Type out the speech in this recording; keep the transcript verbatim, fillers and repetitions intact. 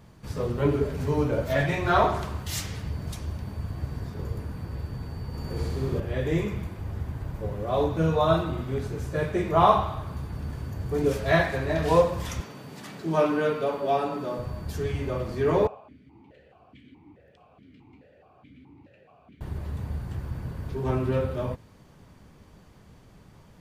So we're going to do the adding now. So let's do the adding. For router one, you use the static route. When you add the network two hundred dot one dot three dot zero. two hundred dot